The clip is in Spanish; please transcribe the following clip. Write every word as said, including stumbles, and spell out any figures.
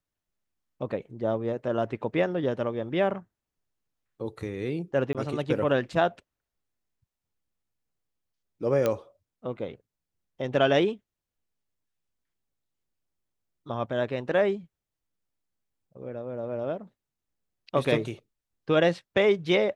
Ok, ya voy a- te la estoy copiando, ya te lo voy a enviar. Ok, Te lo estoy aquí pasando aquí por espero. el chat. Lo veo. Ok, entrale ahí. Vamos a esperar a que entréis. A ver, a ver, a ver, a ver. Ok, Esto aquí. tú eres P Y